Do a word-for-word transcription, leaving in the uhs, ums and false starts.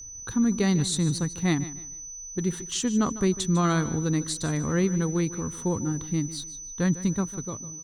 Come again as soon as I can, but if it should not be tomorrow or the next day, or even a week or a fortnight hence, don't think I've forgotten.